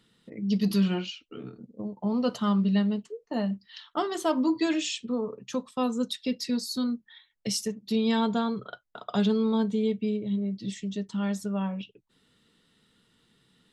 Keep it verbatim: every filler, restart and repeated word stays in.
gibi durur. Onu da tam bilemedim de. Ama mesela bu görüş, bu çok fazla tüketiyorsun, işte dünyadan arınma diye bir hani düşünce tarzı var.